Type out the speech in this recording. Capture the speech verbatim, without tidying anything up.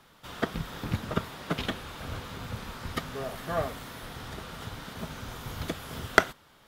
Bruh, bruh.